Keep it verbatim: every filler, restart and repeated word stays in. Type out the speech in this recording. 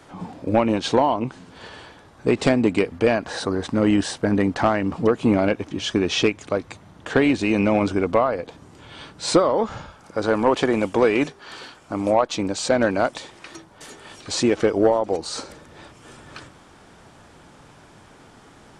one inch long, they tend to get bent, so there's no use spending time working on it if you're just going to shake like crazy and no one's going to buy it. So, as I'm rotating the blade, I'm watching the center nut to see if it wobbles.